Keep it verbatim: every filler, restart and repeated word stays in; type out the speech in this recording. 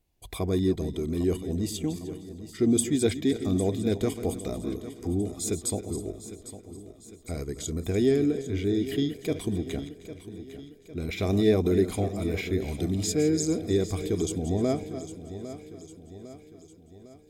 Pour travailler dans de meilleures conditions, je me suis acheté un ordinateur portable pour sept cents euros. Avec ce matériel, j'ai écrit quatre bouquins. La charnière de l'écran a lâché en deux mille seize et à partir de ce moment-là,